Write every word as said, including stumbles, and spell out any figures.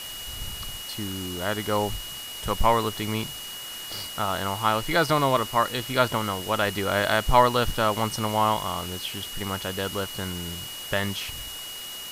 to I had to go to a powerlifting meet uh, in Ohio. If you guys don't know what a power, if you guys don't know what I do, I, I powerlift uh, once in a while. Um, it's just pretty much I deadlift and bench